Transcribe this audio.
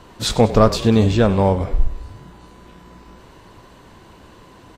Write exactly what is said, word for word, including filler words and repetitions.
dos contratos de energia nova.